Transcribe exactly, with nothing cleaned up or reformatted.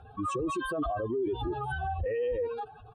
Biz çalışıp sen araba üretiyoruz. Eee